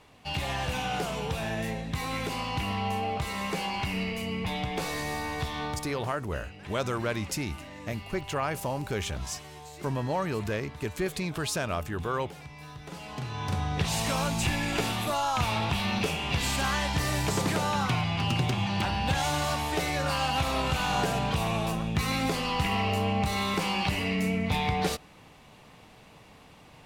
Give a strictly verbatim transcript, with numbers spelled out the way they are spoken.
Steel hardware, weather-ready teak, and quick-dry foam cushions. For Memorial Day, get fifteen percent off your Burrow. It's gone too far. Inside this car, I now feel a whole lot more.